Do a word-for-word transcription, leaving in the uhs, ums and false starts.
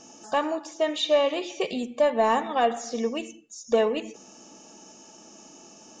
Tseqqamut tamcarekt yettabaɛen ɣer tselwit n tesdawit n Tefriqt.